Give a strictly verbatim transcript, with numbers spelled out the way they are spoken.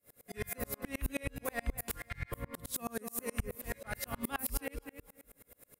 désespéré, ouais. Pour ça, essayer de faire pas sans marcher.